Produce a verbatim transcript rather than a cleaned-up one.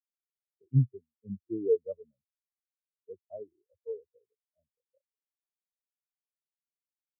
The Incan imperial government was highly authoritative and oppressive.